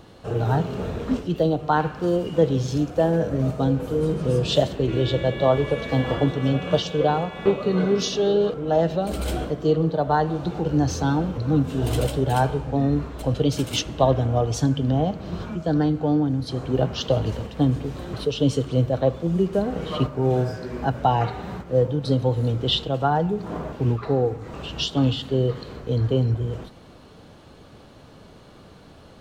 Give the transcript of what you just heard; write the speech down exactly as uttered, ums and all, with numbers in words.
E tenho a parte da visita enquanto uh, chefe da Igreja Católica, portanto, a componente pastoral, o que nos uh, leva a ter um trabalho de coordenação muito aturado com a Conferência Episcopal de Angola e Santo Tomé e também com a Anunciatura Apostólica. Portanto, a Sua Excelência Presidente da República ficou a par uh, do desenvolvimento deste trabalho, colocou as questões que entende